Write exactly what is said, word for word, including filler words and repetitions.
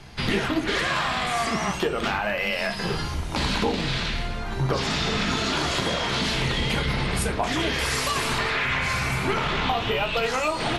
Get him out of here. Boom. Go. Okay, I'm going to